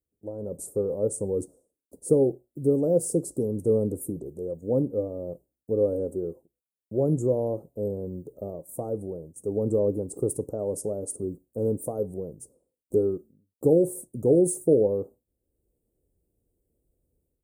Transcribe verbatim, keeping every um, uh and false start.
lineups for Arsenal was, so their last six games, they're undefeated. They have one, uh, what do I have here? One draw and uh, five wins. The one draw against Crystal Palace last week, and then five wins. Their goal, goals for